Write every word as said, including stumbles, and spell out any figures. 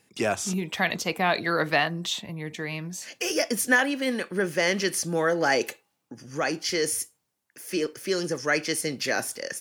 Yes. You're trying to take out your revenge in your dreams. Yeah, it's not even revenge. It's more like righteous feel, feelings of righteous injustice.